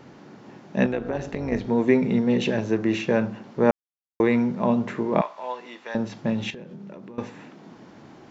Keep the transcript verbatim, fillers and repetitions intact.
And the best thing is moving image exhibition, where going on throughout all events mentioned above.